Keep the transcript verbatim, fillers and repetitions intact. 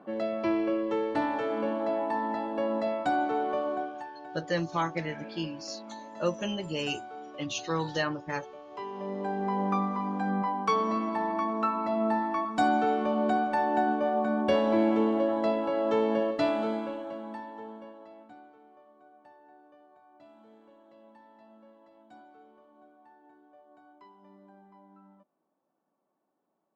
but then pocketed the keys, opened the gate, and strolled down the path.